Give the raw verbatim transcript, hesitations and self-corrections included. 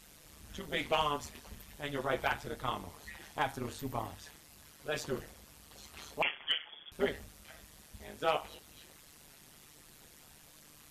Two big bombs, and you're right back to the combos after those two bombs. Let's do it. One, three. Hands up.